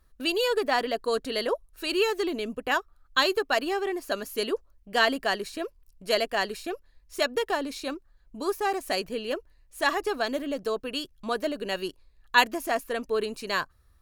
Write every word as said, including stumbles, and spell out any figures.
వినియోగదారుల కోర్టులలో ఫిర్యాదులు నింపుట, ఐదు పర్యావరణ సమస్యలు, గాలి కాలుష్యం, జల కాలుష్యం, శబ్ద కాలుష్యం, భూసార శైథిల్యం, సహజ వనరుల దోపిడీ మొదలగునవి అర్థశాస్త్రం పూరించిన